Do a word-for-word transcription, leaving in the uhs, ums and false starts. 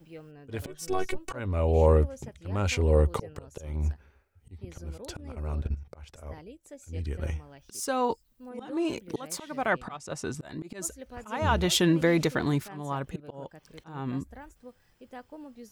But if it's like a promo or a commercial or a corporate thing, you can kind of turn that around and bash that out immediately. So let me let's talk about our processes then, because I audition very differently from a lot of people. Um,